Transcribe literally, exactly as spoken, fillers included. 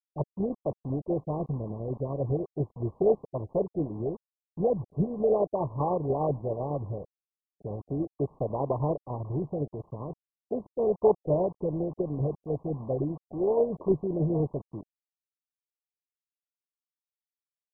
अपनी पत्नी के साथ मनाए जा रहे इस विशेष अवसर के लिए यह झिलमिलाता हार लाजवाब है, क्योंकि इस सदाबहार आभूषण के साथ इस पल को कैद करने के महत्व से बड़ी कोई खुशी नहीं हो सकती।